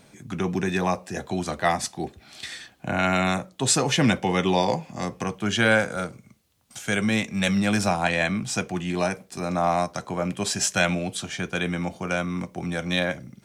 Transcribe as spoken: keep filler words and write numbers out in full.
kdo bude dělat jakou zakázku. To se ovšem nepovedlo, protože firmy neměly zájem se podílet na takovémto systému, což je tedy mimochodem poměrně